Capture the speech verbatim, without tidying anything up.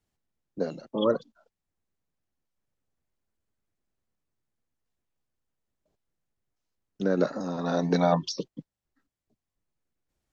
لا لا هو لا لا انا عندنا